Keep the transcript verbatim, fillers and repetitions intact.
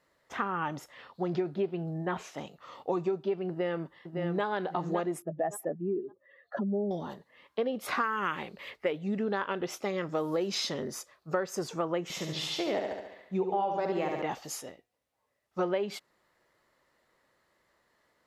times when you're giving nothing or you're giving them, them none of what is the best of you. Come on. Anytime that you do not understand relations versus relationship, you're already at a deficit. Relation